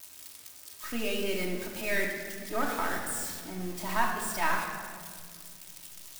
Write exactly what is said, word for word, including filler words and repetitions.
created and prepared your hearts and to have the staff